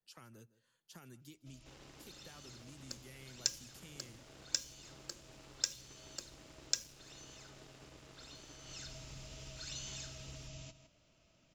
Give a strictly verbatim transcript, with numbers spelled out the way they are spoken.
trying to trying to get me kicked out of the media game like he can.